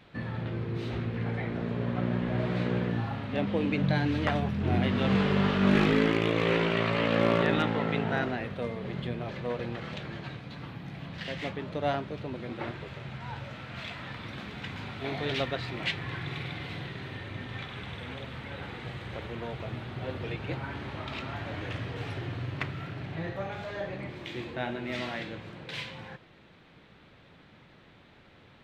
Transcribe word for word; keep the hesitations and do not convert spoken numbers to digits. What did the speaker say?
Yan po yung bintana niya, oh, mga idol. Yan lang po bintana. Ito, video na flooring na po. Kahit mapinturahan po ito, maganda na po ito. Yan po yung labas niya. Pagulokan. Ay, balikit. Bintana niya, mga idol.